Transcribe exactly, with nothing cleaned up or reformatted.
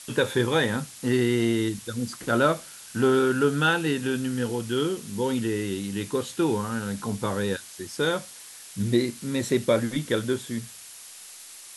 Tout à fait vrai, hein. Et dans ce cas-là, le le mâle est le numéro deux. Bon, il est il est costaud, hein, comparé à ses sœurs, mais mais c'est pas lui qui a le dessus.